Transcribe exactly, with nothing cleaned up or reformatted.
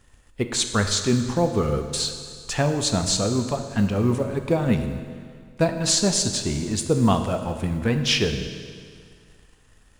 expressed in Proverbs, tells us over and over again that necessity is the mother of invention.